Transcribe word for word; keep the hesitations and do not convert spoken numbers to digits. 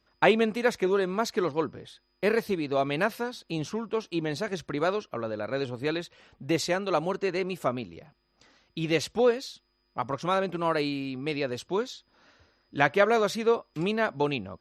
Hay mentiras que duelen más que los golpes. He recibido amenazas, insultos y mensajes privados, habla de las redes sociales, deseando la muerte de mi familia. Y después, aproximadamente una hora y media después, la que ha hablado ha sido Mina Bonino,